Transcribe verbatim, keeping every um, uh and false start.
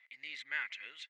In these matters,